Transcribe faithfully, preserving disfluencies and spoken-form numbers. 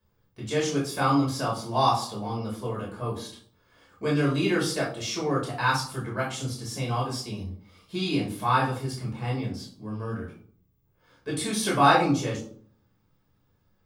The Jesuits found themselves lost along the Florida coast. When their leader stepped ashore to ask for directions to Saint Augustine, he and five of his companions were murdered. The two surviving Jesuits